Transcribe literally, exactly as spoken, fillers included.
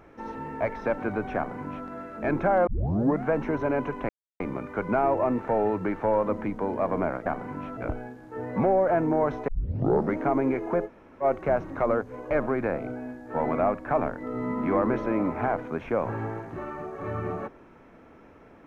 accepted the challenge. Entirely new adventures and entertainment could now unfold before the people of America. More and more stations were becoming equipped to broadcast color every day, for without color, you are missing half the show.